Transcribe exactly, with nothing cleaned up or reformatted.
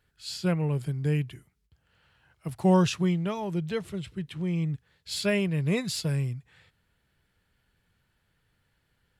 similar than they do. Of course, we know the difference between sane and insane